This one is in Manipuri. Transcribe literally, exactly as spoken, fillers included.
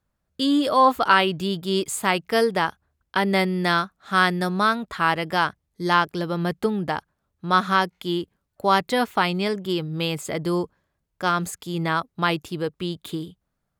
ꯏ ꯑꯣꯐ ꯑꯥꯏ ꯗꯤꯒꯤ ꯁꯥꯏꯀꯜꯗ ꯑꯥꯅꯟꯅ ꯍꯥꯟꯅ ꯃꯥꯡ ꯊꯥꯔꯒ ꯂꯥꯛꯂꯕ ꯃꯇꯨꯡꯗ ꯃꯍꯥꯛꯀꯤ ꯀ꯭ꯋꯥꯇꯔ ꯐꯥꯏꯅꯦꯜꯒꯤ ꯃꯦꯆ ꯑꯗꯨ ꯀꯥꯝꯁ꯭ꯀꯤꯅ ꯃꯥꯏꯊꯤꯕ ꯄꯤꯈꯤ꯫